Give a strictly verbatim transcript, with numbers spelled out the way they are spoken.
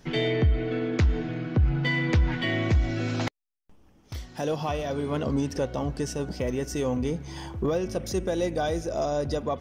Hello hi everyone, उम्मीद करता हूँ कि सब खैरियत से होंगे। वेल well, सबसे पहले गाइज़ जब आप